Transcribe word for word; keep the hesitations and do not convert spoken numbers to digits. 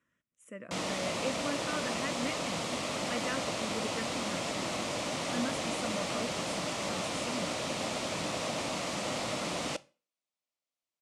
said Ophelia. "If my father had met me, I doubt if he would have recognized me. I must be somewhat altered since he comes to see me."